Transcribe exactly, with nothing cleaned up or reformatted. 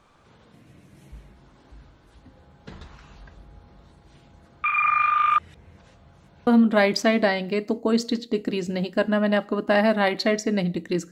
तो हम right side आएंगे तो कोई स्टिच डिक्रीज नहीं करना, मैंने आपको बताया है राइट साइड से नहीं डिक्रीज